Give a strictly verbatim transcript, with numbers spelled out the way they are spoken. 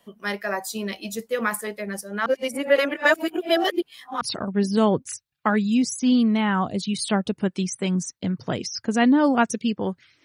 América Latina e de ter uma ação internacional, our results are you seeing now as you start to put these things in place? Because I know lots of people